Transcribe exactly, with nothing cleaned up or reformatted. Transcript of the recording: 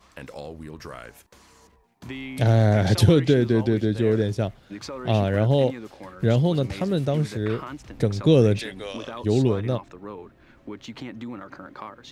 and all-wheel drive. 哎，就对对对对，就有点像啊。然后，然后呢，他们当时整个的这个游轮呢，